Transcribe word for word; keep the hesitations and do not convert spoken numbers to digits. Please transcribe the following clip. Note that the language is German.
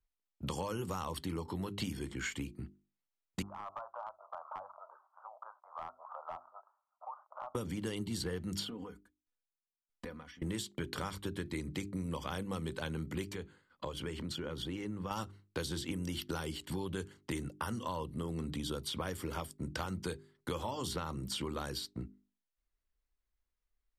Droll war auf die Lokomotive gestiegen. Die Arbeiter hatten beim Halten des Zuges die Wagen verlassen, mussten aber wieder in dieselben zurück. Der Maschinist betrachtete den Dicken noch einmal mit einem Blicke, aus welchem zu ersehen war, dass es ihm nicht leicht wurde, den Anordnungen dieser zweifelhaften Tante Gehorsam zu leisten.